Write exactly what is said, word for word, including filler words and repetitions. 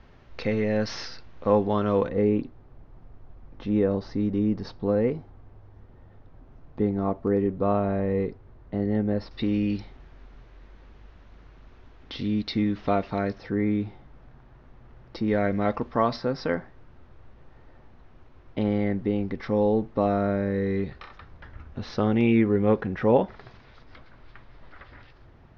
K S zero one zero eight G L C D display being operated by an M S P G two five five three Ti microprocessor and being controlled by a Sony remote control.